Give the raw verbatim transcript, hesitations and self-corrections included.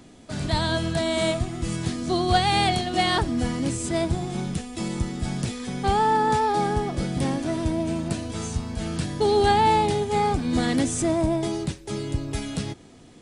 Otra vez vuelve a amanecer. Oh, otra vez vuelve a amanecer.